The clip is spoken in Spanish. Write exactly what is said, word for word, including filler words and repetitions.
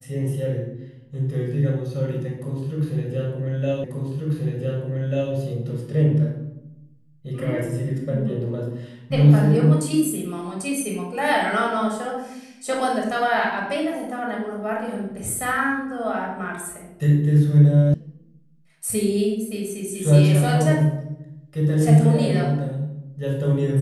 residenciales. Entonces, digamos, ahorita en construcciones ya como en la, construcciones ya como en la doscientos treinta y cada vez se sigue expandiendo más. Se No sé expandió tú, muchísimo, muchísimo, claro, no, no, yo, yo cuando estaba, apenas estaban algunos barrios empezando a armarse. ¿te, te suena Sí, sí, sí, sí, sí, eso ya, Suachamoc? ¿Qué tal ya está Ensenada de unido. Bogotá? Ya está unido.